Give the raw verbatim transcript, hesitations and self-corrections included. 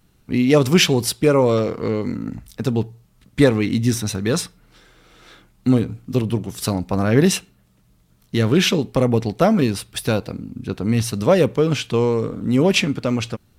И я вот вышел вот с первого, э, это был первый единственный собес. Мы друг другу в целом понравились. Я вышел, поработал там, и спустя там где-то месяца два я понял, что не очень, потому что